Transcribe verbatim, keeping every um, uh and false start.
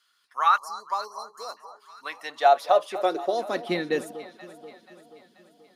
Brought to you by LinkedIn. LinkedIn Jobs helps you find the qualified candidates